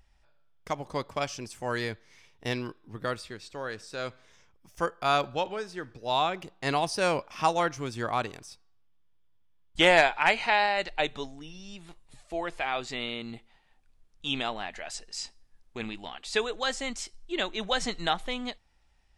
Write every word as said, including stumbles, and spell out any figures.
Couple quick questions for you in regards to your story. So for uh, what was your blog, and also how large was your audience? Yeah, I had, I believe, four thousand email addresses when we launched. So it wasn't, you know, it wasn't nothing.